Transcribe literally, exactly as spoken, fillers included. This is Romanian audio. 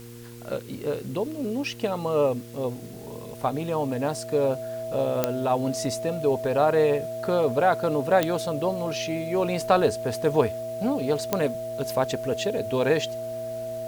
Domnul nu-și cheamă familia omenească la un sistem de operare că vrea, că nu vrea, eu sunt Domnul și eu îl instalez peste voi. Nu, El spune, îți face plăcere, dorești